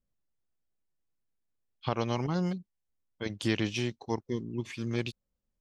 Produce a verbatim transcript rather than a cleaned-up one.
Paranormal mi? Ben gerici korkulu filmleri